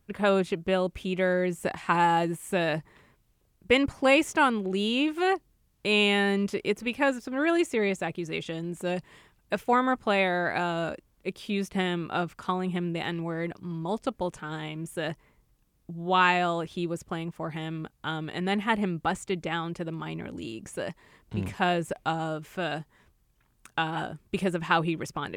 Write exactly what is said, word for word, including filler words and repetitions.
coach Bill Peters has uh, been placed on leave, and it's because of some really serious accusations. Uh, a former player uh, accused him of calling him the N-word multiple times uh, while he was playing for him, um, and then had him busted down to the minor leagues uh, because mm. of uh, uh, because of how he responded.